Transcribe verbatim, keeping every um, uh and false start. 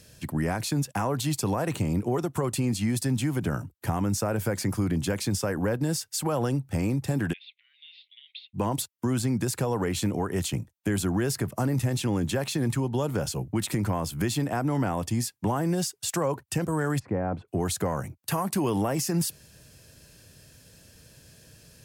Reactions, allergies to lidocaine, or the proteins used in Juvederm. Common side effects include injection site redness, swelling, pain, tenderness, bumps, bruising, discoloration, or itching. There's a risk of unintentional injection into a blood vessel, which can cause vision abnormalities, blindness, stroke, temporary scabs, or scarring. Talk to a licensed